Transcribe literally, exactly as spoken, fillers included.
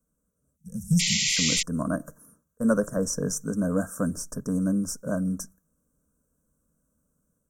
It's demonic. In other cases, there's no reference to demons, and